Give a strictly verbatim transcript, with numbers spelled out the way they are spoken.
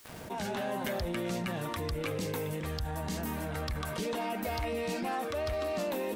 Kira daye na pena, kira daye na pena.